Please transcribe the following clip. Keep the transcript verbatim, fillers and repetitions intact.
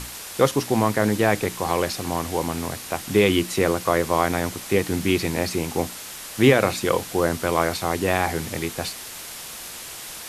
Joskus kun mä oon käynyt jääkiekkohallissa, mä oon huomannut, että D J:t siellä kaivaa aina jonkun tietyn biisin esiin, kun vierasjoukkueen pelaaja saa jäähyn. Eli tässä